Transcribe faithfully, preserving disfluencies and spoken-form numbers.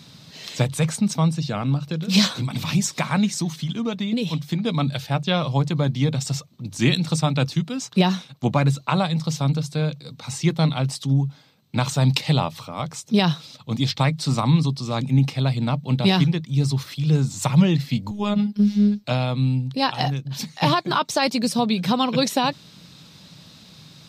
Seit sechsundzwanzig Jahren macht er das? Ja. Man weiß gar nicht so viel über den nee. und finde, man erfährt ja heute bei dir, dass das ein sehr interessanter Typ ist. Ja. Wobei das Allerinteressanteste passiert dann, als du nach seinem Keller fragst. Ja. Und ihr steigt zusammen sozusagen in den Keller hinab und da ja. findet ihr so viele Sammelfiguren. Mhm. Ähm, ja, er, er hat ein abseitiges Hobby, kann man ruhig sagen.